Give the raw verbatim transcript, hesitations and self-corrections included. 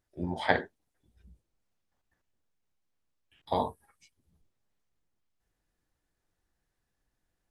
المحامي. اه.